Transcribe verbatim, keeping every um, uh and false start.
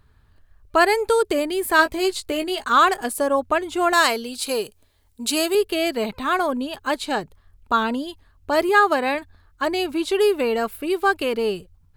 પરંતુ તેની સાથે જ તેની આડઅસરો પણ જોડાયેલી છે, જેવી કે રહેઠાણોની અછત, પાણી, પર્યાવરણ અને વીજળી વેડફવી વગેરે.